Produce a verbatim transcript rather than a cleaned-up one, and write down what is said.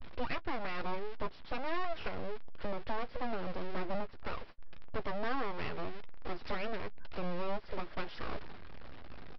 The upper railing is generally held from the door to the landing level itself, but the lower railing is drawn up and used for threshold.